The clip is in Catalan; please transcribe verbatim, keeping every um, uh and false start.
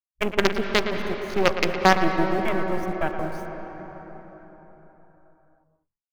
Entre l'equip de construcció es va dividir en dos etapes.